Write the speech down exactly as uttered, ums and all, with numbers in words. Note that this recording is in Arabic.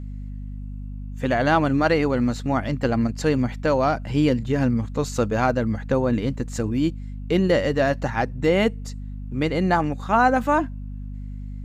في الإعلام المرئي والمسموع، أنت لما تسوي محتوى هي الجهة المختصة بهذا المحتوى اللي أنت تسويه، إلا إذا تحديت من إنها مخالفة